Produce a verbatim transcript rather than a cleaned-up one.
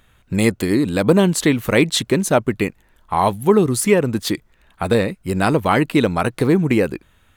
நேத்து Lebanon style fried chicken சாப்பிட்டேன், அவ்ளோ ருசியா இருந்துச்சு, அத என்னால வாழ்க்கையில மறக்கவே முடியாது.